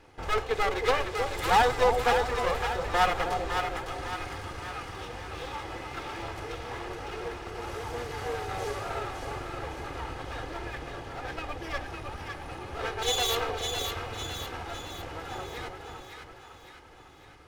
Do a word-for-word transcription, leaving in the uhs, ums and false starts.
ಬಳಕೆದಾರರಿಗೆ ಯಾವುದೇ ಖರೀದಿಗೆ ಮಾರಾಟ ಮಾರಾಟ